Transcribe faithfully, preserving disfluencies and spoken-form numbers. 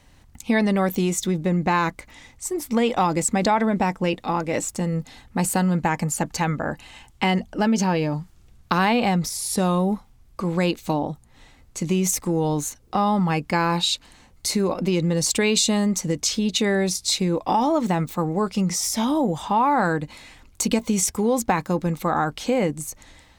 Here in the Northeast, we've been back since late August. My daughter went back late August, and my son went back in September. And let me tell you, I am so grateful to these schools. Oh my gosh, to the administration, to the teachers, to all of them for working so hard to get these schools back open for our kids.